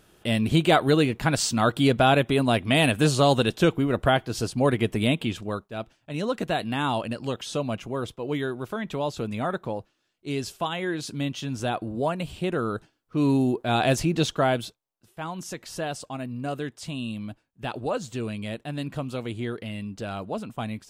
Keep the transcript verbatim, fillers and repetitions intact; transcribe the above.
And he got really kind of snarky about it, being like, man, if this is all that it took, we would have practiced this more to get the Yankees worked up. And you look at that now, and it looks so much worse. But what you're referring to also in the article is Fiers mentions that one hitter who, uh, as he describes, found success on another team that was doing it and then comes over here and uh, wasn't finding